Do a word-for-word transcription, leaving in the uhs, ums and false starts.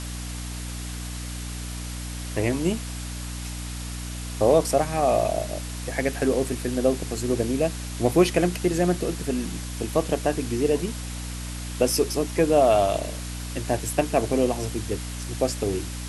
فاهمني؟ فهو بصراحة في حاجات حلوة قوي في الفيلم ده وتفاصيله جميلة، وما فيهوش كلام كتير زي ما انت قلت في ال- في الفترة بتاعت الجزيرة دي. بس قصاد كده انت هتستمتع بكل لحظة فيه بجد. اسمه كاستاوي.